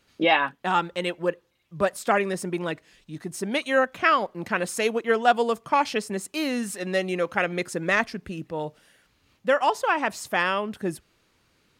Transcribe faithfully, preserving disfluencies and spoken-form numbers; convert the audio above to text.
Yeah. Um, and it would, but starting this and being like, you could submit your account and kind of say what your level of cautiousness is, and then, you know, kind of mix and match with people. There also, I have found, because